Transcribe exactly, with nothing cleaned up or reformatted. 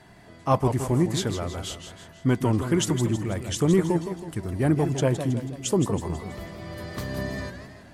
Από τη Φωνή της Ελλάδας, με τον Χρήστο Βουλιουκλάκη στον ήχο και τον Γιάννη Παπουτσάκη στο μικρόφωνο.